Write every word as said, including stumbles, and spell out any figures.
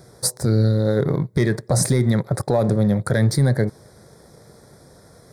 перед последним откладыванием карантина, как